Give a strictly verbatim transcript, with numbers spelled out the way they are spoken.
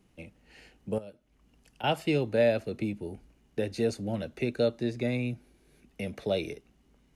But I feel bad for people that just want to pick up this game and play it.